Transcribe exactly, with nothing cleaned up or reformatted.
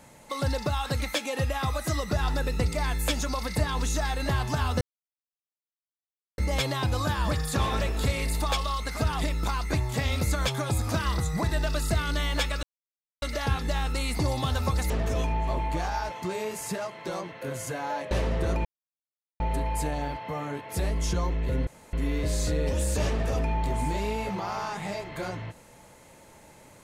In the bow, they can figure it out. What's all about? Maybe they got syndrome of a down. We're shouting out loud. They ain't not allowed. Retarded kids follow the cloud. Hip hop became circus of clowns. With it up a sound, and I got the doubt that these new motherfuckers go. Oh God, please help them, cause I get them the temper tension in this shit. Give me my handgun.